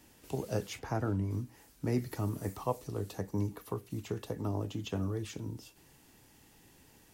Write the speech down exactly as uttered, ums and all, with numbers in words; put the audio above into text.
Etch patterning may become a popular technique for future technology generations.